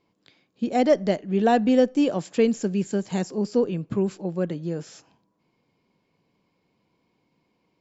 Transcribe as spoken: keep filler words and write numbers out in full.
he added that reliability of train services has also improved over the years